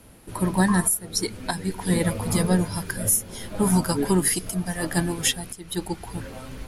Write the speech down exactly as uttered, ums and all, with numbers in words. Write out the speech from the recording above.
Rwanasabye abikorera kujya baruha akazi, ruvuga ko rufite imbaraga n'ubushake byo gukora.